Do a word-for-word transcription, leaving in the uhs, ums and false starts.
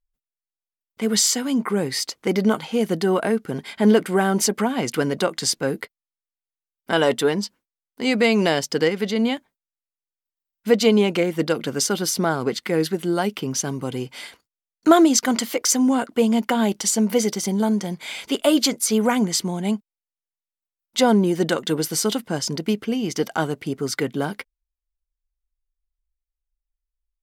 They were so engrossed they did not hear the door open and looked round surprised when the doctor spoke. "Hello, twins. Are you being nursed today, Virginia?" Virginia gave the doctor the sort of smile which goes with liking somebody. "Mummy's gone to fix some work being a guide to some visitors in London. The agency rang this morning." John knew the doctor was the sort of person to be pleased at other people's good luck,